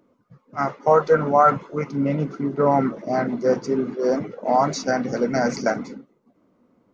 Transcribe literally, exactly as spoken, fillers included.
Uh, Forten worked with Manny Freedom and their children on Saint Helena Island.